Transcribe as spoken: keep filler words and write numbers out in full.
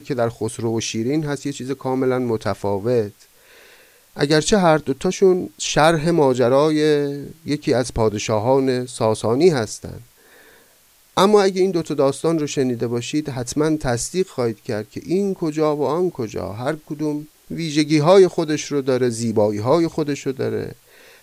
که در خسرو و شیرین هست یه چیز کاملا متفاوت. اگرچه هر دوتاشون شرح ماجرای یکی از پادشاهان ساسانی هستند، اما اگه این دوتا داستان رو شنیده باشید حتما تصدیق خواهید کرد که این کجا و آن کجا هر کدوم ویژگی های خودش رو داره، زیبایی های خودش رو داره